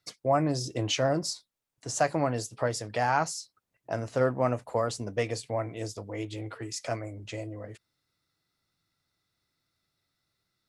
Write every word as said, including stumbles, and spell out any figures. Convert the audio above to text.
One is insurance. The second one is the price of gas. And the third one, of course, and the biggest one is the wage increase coming January.